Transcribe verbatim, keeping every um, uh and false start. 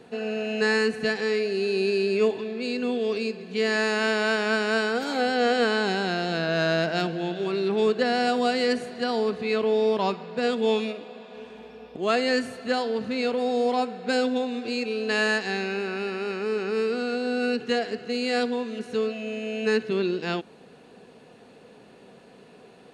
الناس أن يؤمنوا إذ جاءهم الهدى ويستغفروا ربهم ويستغفروا ربهم إلا أن تأتيهم سنة الأولين